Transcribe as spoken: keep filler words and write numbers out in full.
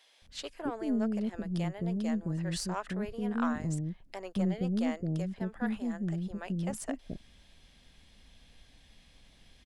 She could only look at him again and again with her soft, radiant eyes, and again and again give him her hand that he might kiss it.